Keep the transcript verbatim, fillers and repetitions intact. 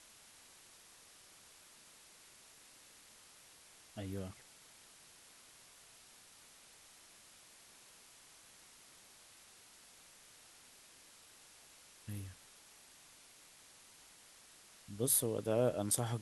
ايوه. ايوه. بص، هو ده انصحك